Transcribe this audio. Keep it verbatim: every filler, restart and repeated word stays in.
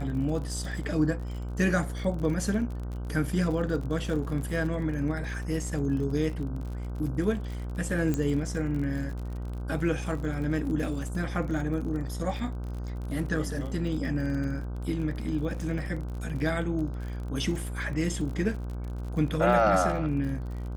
الماضي الصحيح قوي ده، ترجع في حقبة مثلا كان فيها برضك بشر وكان فيها نوع من انواع الحداثة واللغات والدول، مثلا زي مثلا قبل الحرب العالمية الاولى او اثناء الحرب العالمية الاولى. بصراحة يعني انت لو سألتني انا ايه المك... إيه الوقت اللي انا احب ارجع له واشوف احداثه وكده، كنت هقول لك آه. مثلا